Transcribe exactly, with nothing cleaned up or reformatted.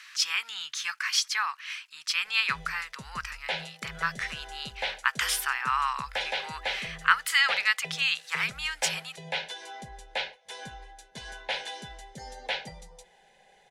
제니 기억하시죠? 이 제니의 역할도 당연히 덴마크인이 맡았어요. 그리고 아무튼 우리가 특히 얄미운 제니